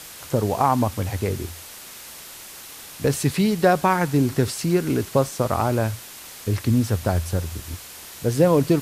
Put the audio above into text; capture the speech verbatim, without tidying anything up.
أكثر وأعمق من الحكاية دي. بس في ده بعد التفسير اللي اتفسر على الكنيسة بتاعت سردس دي. بس زي ما قلت